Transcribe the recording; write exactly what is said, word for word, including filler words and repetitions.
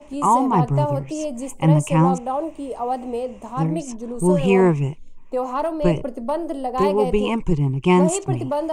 all my brothers and the councillors will hear of it, but there will be impotent against me.